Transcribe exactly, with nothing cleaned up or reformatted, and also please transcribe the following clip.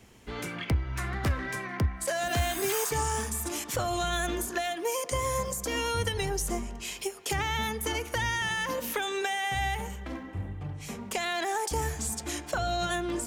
So let me just, for once, let me dance to the music. You can't take that from me. Can I just, for once,